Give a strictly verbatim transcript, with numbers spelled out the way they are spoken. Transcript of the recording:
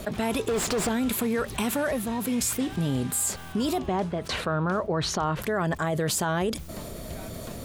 Our bed is designed for your ever-evolving sleep needs. Need a bed that's firmer or softer on either side?